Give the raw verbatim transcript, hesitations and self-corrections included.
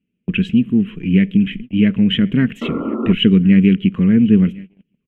uczestników jakimś, jakąś atrakcją. Pierwszego dnia Wielkiej Kolędy